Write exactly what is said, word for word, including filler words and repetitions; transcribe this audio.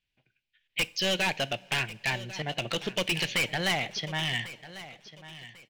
เท็กเจอร์ก็อาจจะแบบต่างกันใช่ไหมแต่มันก็คือโปรตีนเกษตรนั่นแหละใช่ไหม